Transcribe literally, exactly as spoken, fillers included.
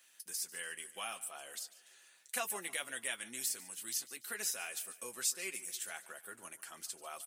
the severity of wildfires. California Governor Gavin Newsom was recently criticized for overstating his track record when it comes to wildfire